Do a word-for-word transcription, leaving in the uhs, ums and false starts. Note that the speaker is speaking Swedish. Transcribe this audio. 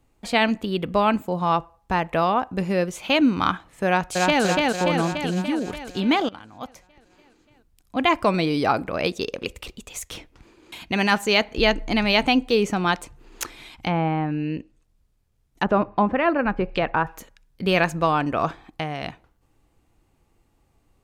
skärmtid barn får ha per dag behövs hemma för att själv, själv få någonting gjort emellanåt. Och där kommer ju jag då är jävligt kritisk. Nej men alltså jag, jag, nej men jag tänker ju som att, ähm, att om, om föräldrarna tycker att deras barn då äh,